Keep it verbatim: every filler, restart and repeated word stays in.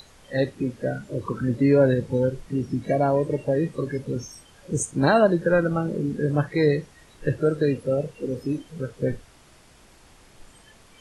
ética o cognitiva de poder criticar a otro país, porque pues es nada literal, es más, es más que es peor que dictador, pero sí respeto.